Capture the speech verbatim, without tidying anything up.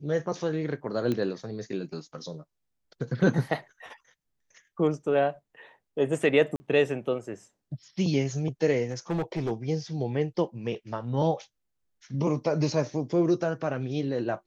Me es más fácil recordar el de los animes que el de las personas. Justo, ¿ya? Este sería tu tres, entonces. Sí, es mi tres. Es como que lo vi en su momento, me mamó brutal. O sea, fue, fue brutal para mí la, la,